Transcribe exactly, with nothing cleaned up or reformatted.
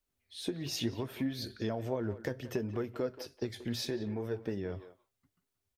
Celui-ci refuse et envoie le capitaine Boycott expulser les mauvais payeurs.